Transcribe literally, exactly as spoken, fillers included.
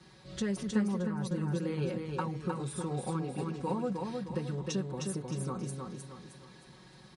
Čestitamo ove važne jubileje, a upravo su oni bili povod da juče posjetimo